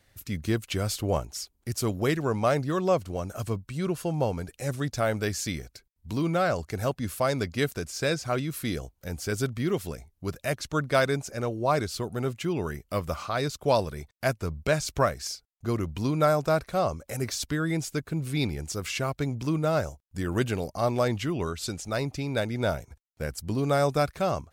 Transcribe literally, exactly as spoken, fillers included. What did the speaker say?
If you give just once, it's a way to remind your loved one of a beautiful moment every time they see it. Blue Nile can help you find the gift that says how you feel and says it beautifully, with expert guidance and a wide assortment of jewelry of the highest quality at the best price. Go to Blue Nile dot com and experience the convenience of shopping Blue Nile, the original online jeweler since nineteen ninety-nine. That's Blue Nile dot com